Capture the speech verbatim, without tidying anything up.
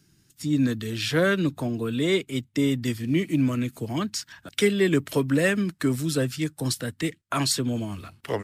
des jeunes Congolais était devenue une monnaie courante. Quel est le problème que vous aviez constaté en ce moment-là?